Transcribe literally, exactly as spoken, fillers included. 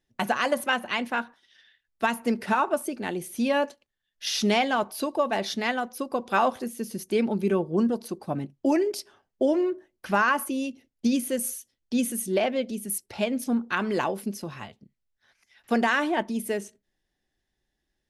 Also alles, was einfach, was dem Körper signalisiert, schneller Zucker, weil schneller Zucker braucht es das System, um wieder runterzukommen und um quasi dieses, dieses Level, dieses Pensum am Laufen zu halten. Von daher dieses